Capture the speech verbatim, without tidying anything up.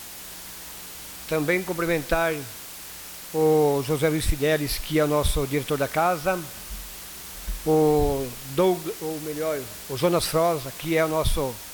Também cumprimentar o José Luiz Fidelis, que é o nosso diretor da casa, o Doug, ou melhor, o Jonas Froza, que é o nosso